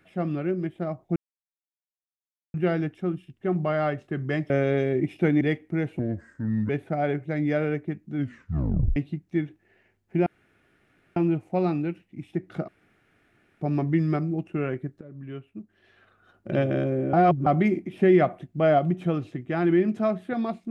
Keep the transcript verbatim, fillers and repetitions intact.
akşamları mesela hocayla çalışırken bayağı işte bench, e, işte hani leg press olsun vesaire filan, yer hareketleri, mekiktir filandır falandır. İşte ama bilmem ne, o tür hareketler biliyorsun. Ee, bayağı bir şey yaptık, bayağı bir çalıştık. Yani benim tavsiyem aslında